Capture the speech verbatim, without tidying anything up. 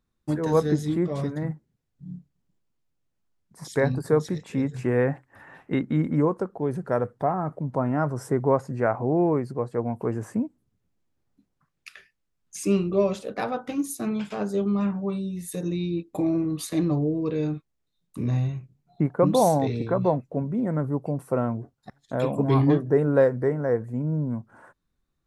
Seu Muitas vezes apetite, importa. né? Desperta o Sim, seu com certeza. apetite, é. E, e, e outra coisa, cara, para acompanhar, você gosta de arroz, gosta de alguma coisa assim? Sim, gosto. Eu estava pensando em fazer um arroz ali com cenoura, né? Fica Não bom, fica sei. bom. Combina, viu, com frango. É um Ficou bem, arroz né? bem, le- bem levinho.